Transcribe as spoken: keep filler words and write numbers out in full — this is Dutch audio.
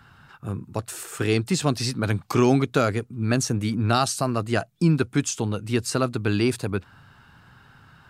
Uh, wat vreemd is, want je zit met een kroongetuige, mensen die naast Sandadia in de put stonden, die hetzelfde beleefd hebben.